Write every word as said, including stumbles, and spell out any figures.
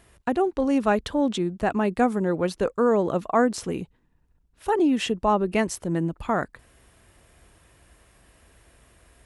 I don't believe I told you that my governor was the Earl of Ardsley. Funny you should bob against them in the park.